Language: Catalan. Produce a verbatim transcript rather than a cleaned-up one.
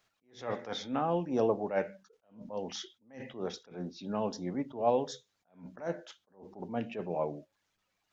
És artesanal i elaborat amb els mètodes tradicionals i habituals emprats per al formatge blau.